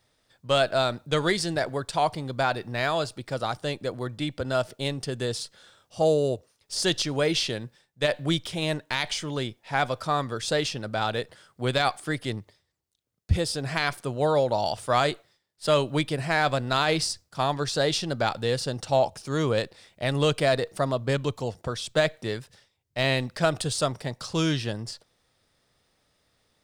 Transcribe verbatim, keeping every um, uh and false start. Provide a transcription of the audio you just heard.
But um, the reason that we're talking about it now is because I think that we're deep enough into this whole situation that we can actually have a conversation about it without freaking pissing half the world off, right? So we can have a nice conversation about this and talk through it and look at it from a biblical perspective and come to some conclusions.